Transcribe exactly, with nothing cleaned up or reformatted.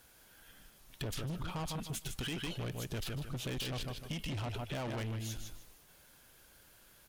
Der Flughafen ist Drehkreuz der Fluggesellschaft Etihad Airways.